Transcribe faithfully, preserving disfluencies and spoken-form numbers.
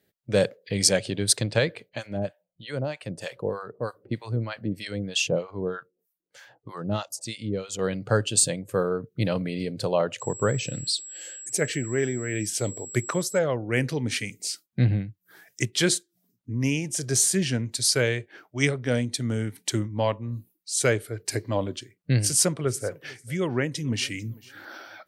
that executives can take and that you and I can take, or or people who might be viewing this show who are who are not C E Os or in purchasing for, you know, medium to large corporations? It's actually really, really simple. Because they are rental machines, mm-hmm. it just needs a decision to say, we are going to move to modern, safer technology. Mm-hmm. It's as simple as that. If you're a renting machine,